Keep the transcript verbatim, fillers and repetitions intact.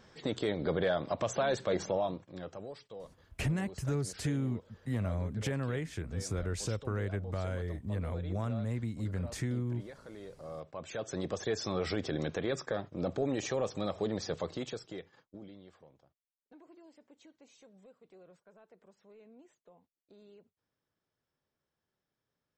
Connect those two, you know, generations that are separated by, you know, one, maybe even two. Почути, щоб ви хотіли розказати про своє місто і